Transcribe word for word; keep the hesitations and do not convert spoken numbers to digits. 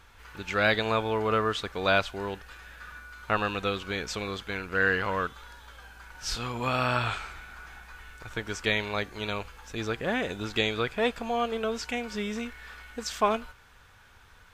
the dragon level or whatever. It's like the last world. I remember those being some of those being very hard. So uh, I think this game, like, you know, so he's like, hey, this game's like, hey, come on, you know, this game's easy. It's fun.